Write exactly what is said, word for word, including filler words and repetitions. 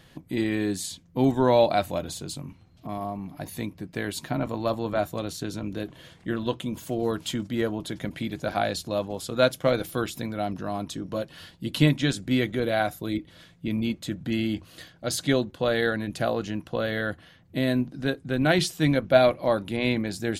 is overall athleticism. Um, I think that there's kind of a level of athleticism that you're looking for to be able to compete at the highest level. So that's probably the first thing that I'm drawn to. But you can't just be a good athlete. You need to be a skilled player, an intelligent player. And the the nice thing about our game is there's